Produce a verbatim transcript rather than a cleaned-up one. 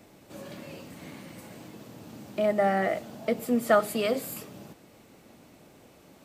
And uh, it's in Celsius.